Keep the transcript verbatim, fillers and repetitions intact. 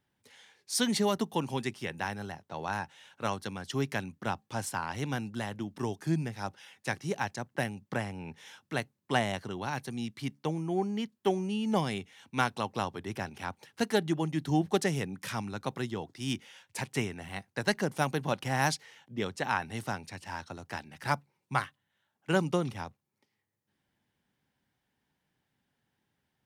ซึ่งเชื่อว่าทุกคนคงจะเขียนได้นั่นแหละแต่ว่าเราจะมาช่วยกันปรับภาษาให้มันแปลดูโปรขึ้นนะครับจากที่อาจจะแปลงแปลงแปลกแปลกหรือว่าอาจจะมีผิดตรงนู้นนิดตรงนี้หน่อยมาเกลาๆไปด้วยกันครับถ้าเกิดอยู่บน YouTube ก็จะเห็นคำแล้วก็ประโยคที่ชัดเจนนะฮะแต่ถ้าเกิดฟังเป็นพอดแคสต์เดี๋ยวจะอ่านให้ฟังช้าๆก็แล้วกันนะครับมาเริ่มต้นครับ